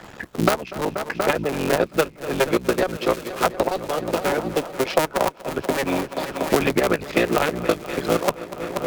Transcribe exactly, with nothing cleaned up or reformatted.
ده مش موضوع يعني اللي يفضل اللي بيفضل يعمل شر حتى بعد ما عندك هيفضل في شر اكتر من واللي بيعمل خير اللي عندك في خير اكتر.